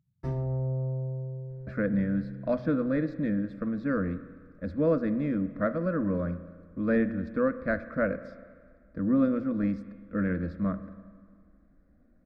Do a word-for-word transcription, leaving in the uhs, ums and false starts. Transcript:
Extra News, I'll show the latest news from Missouri, as well as a new private letter ruling related to historic tax credits. The ruling was released earlier this month.